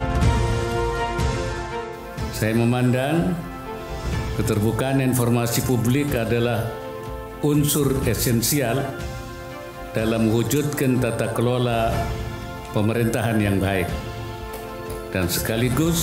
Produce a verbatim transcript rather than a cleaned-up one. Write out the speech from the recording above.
Saya memandang keterbukaan informasi publik adalah unsur esensial dalam mewujudkan tata kelola pemerintahan yang baik dan sekaligus